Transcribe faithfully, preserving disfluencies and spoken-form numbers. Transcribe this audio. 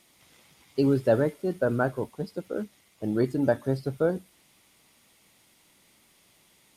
It was directed by Michael Cristofer and written by Cristofer.